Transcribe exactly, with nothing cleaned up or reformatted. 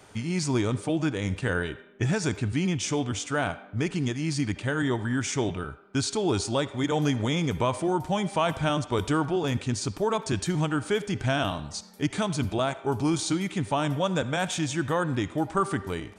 be easily unfolded and carried. It has a convenient shoulder strap, making it easy to carry over your shoulder. The stool is lightweight, only weighing about four point five pounds, but durable and can support up to two hundred fifty pounds. It comes in black or blue, so you can find one that matches your garden decor perfectly.